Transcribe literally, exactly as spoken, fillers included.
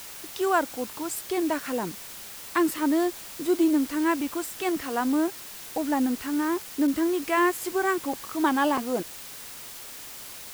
QR. क'डखौ scan दाखालाम। आं सानो जुदि नोंथाङा बेखौ स्केन खालामो, अब्ला नोंथाङा नोंथांनि गासिबो रांखौ खोमाना लागोन।